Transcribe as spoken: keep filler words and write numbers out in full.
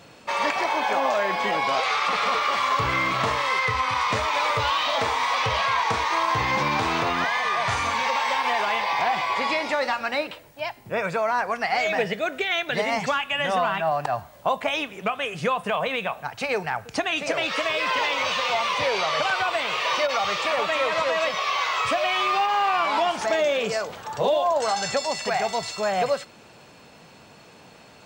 Did you enjoy that, Monique? Yep. It was all right, wasn't it? It was a good game, but yes. They didn't quite get us no, right. No, no, no. OK, Robbie, it's your throw. Here we go. Right, to you now. To me, to, to me, to me, to me. To you, Robbie. Come on, Robbie. To you, Robbie. To you, to you, to you. To me, one. One space. Oh, we're on the double square. The double square. Double square.